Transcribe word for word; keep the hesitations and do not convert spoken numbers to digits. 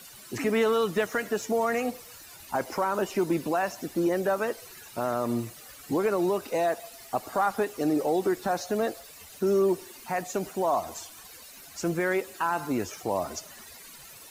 It's going to be a little different this morning. I promise you'll be blessed at the end of it. Um, we're going to look at a prophet in the Older Testament who had some flaws, some very obvious flaws.